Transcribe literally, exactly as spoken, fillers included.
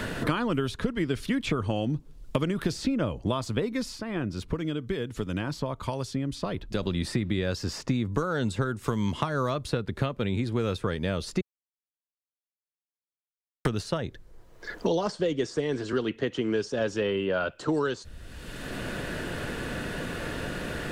Islanders could be the future home of a new casino. Las Vegas Sands is putting in a bid for the Nassau Coliseum site. W C B S's Steve Burns heard from higher-ups at the company. He's with us right now. Steve, for the site. Well, Las Vegas Sands is really pitching this as a uh, tourist